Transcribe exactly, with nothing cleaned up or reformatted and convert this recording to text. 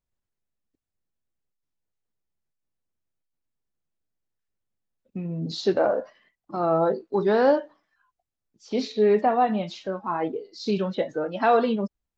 嗯，是的，呃，我觉得其实在外面吃的话也是一种选择，你还有另一种。